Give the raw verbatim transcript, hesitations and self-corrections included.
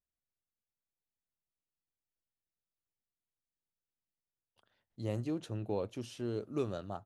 研究成果就是论文嘛。